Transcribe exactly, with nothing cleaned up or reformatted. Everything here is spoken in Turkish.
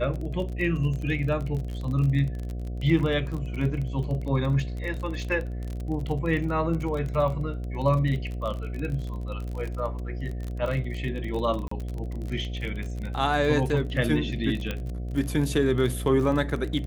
Yani o top en uzun süre giden toptu. Sanırım bir, bir yıla yakın süredir biz o topla oynamıştık. En son işte bu topu eline alınca o etrafını yolan bir ekip vardır, bilir misin onları? O etrafındaki herhangi bir şeyleri yolarlar, o topun dış çevresine. Aa evet, evet. Kelleşir iyice. Bütün şeyde böyle soyulana kadar ip